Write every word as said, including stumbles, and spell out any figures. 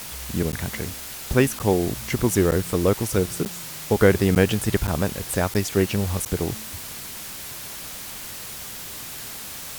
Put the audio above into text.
Yuin Country. Please call triple zero for local services or go to the emergency department at Southeast Regional Hospital